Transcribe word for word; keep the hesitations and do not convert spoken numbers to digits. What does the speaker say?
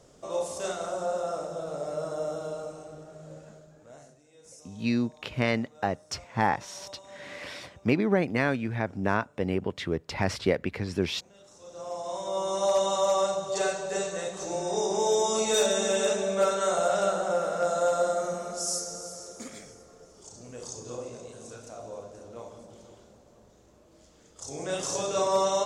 You can attest. Maybe right now you have not been able to attest yet because there's